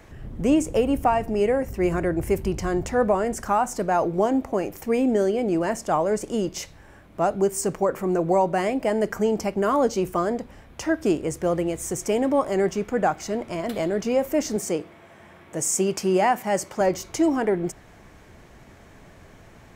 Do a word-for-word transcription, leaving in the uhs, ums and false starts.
These eighty-five meter, three hundred fifty ton turbines cost about one point three million U S dollars each. But with support from the World Bank and the Clean Technology Fund, Turkey is building its sustainable energy production and energy efficiency. The C T F has pledged two hundred